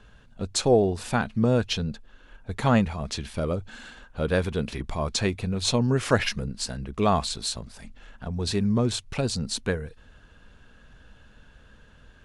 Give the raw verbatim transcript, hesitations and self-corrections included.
A tall, fat merchant, a kind-hearted fellow, had evidently partaken of some refreshments and a glass of something, and was in most pleasant spirit.